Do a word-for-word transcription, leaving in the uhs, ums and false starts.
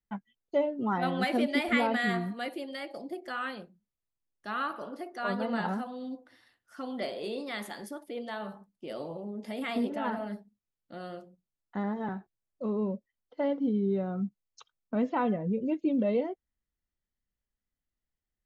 Chứ Không, ngoài mấy xem phim phim đấy hay ra thì mà, mấy phim đấy cũng thích coi. Có, cũng thích coi ủa vậy nhưng mà hả? không không để ý nhà sản xuất phim đâu, kiểu thấy hay Ý thì coi là thôi. Ờ. à ừ thế thì ờ, nói sao nhỉ, những cái phim đấy ấy,